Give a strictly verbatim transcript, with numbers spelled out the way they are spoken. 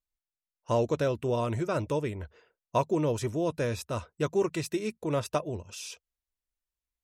Haukoteltuaan hyvän tovin, Aku nousi vuoteesta ja kurkisti ikkunasta ulos.